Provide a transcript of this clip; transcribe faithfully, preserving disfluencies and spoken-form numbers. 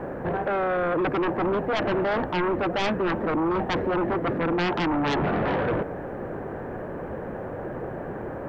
Eh, lo que nos permite atender a un total de ocho mil pacientes de forma anual.